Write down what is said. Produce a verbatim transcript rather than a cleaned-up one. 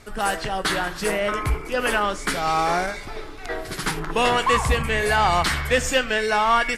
Call championship, give me no star. But dissimilar, dissimilar,